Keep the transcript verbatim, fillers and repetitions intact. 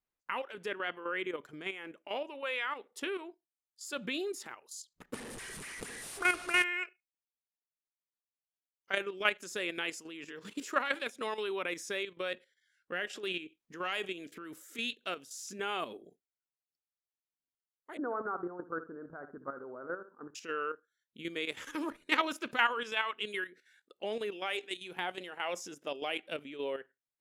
out of Dead Rabbit Radio Command all the way out to Sabine's house. I'd like to say a nice leisurely drive. That's normally what I say, but we're actually driving through feet of snow. I know I'm not the only person impacted by the weather. I'm sure you may have. Right now, as the power is out and your only light that you have in your house is the light of your